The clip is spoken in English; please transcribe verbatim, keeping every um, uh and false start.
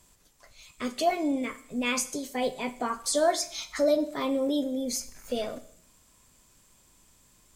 After a na- nasty fight at Boxers, Helen finally leaves Phil.